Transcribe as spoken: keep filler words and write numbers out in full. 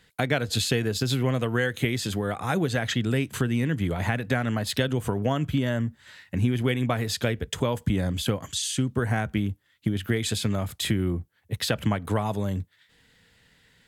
I got to just say this. This is one of the rare cases where I was actually late for the interview. I had it down in my schedule for one p.m. and he was waiting by his Skype at twelve p.m. So I'm super happy he was gracious enough to accept my groveling.